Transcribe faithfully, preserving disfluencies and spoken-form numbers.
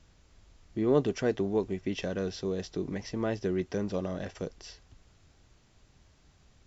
we want to try to work with each other so as to maximise the returns on our efforts